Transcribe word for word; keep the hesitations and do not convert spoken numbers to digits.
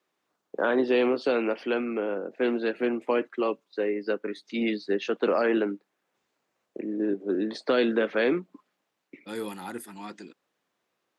يعني زي مثلا افلام فيلم زي فيلم فايت كلاب، زي ذا برستيج، زي شاتر ايلاند، ال- الستايل ده فاهم. ايوه انا عارف انواع